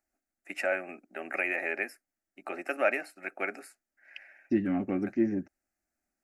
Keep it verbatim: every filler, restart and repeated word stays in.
ficha de un, de un rey de ajedrez y cositas varias, recuerdos. Sí, yo me acuerdo que hice